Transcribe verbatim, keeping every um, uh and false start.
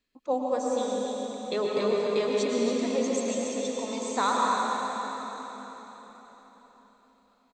Um pouco assim, eu eu eu tive muita resistência de começar